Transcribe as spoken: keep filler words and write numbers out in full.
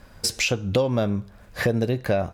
Przed domem Henryka